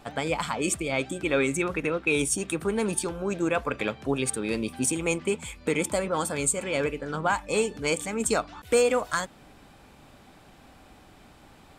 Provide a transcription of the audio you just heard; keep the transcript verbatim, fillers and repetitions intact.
batalla a este de aquí que lo vencimos, que tengo que decir que fue una misión muy dura porque los puzzles estuvieron difícilmente, pero esta vez vamos a vencerlo y a ver qué tal nos va en nuestra misión. Pero antes